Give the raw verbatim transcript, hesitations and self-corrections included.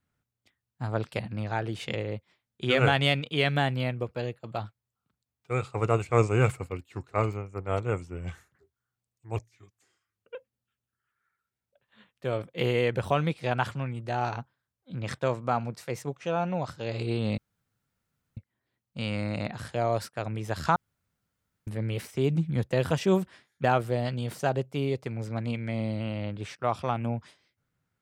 אבל כן, נראה לי שיהיה מעניין, יהיה מעניין בפרק הבא. תראה, חוות דעת אפשר לזייף, אבל תשוקה זה, זה מהלב, זה אמוציות. טוב, אה, בכל מקרה אנחנו נדע, נכתוב בעמוד פייסבוק שלנו, אחרי, אה, אחרי האוסקר מי זכה, ומי הפסיד, יותר חשוב. ואני הפסדתי, אתם מוזמנים אה, לשלוח לנו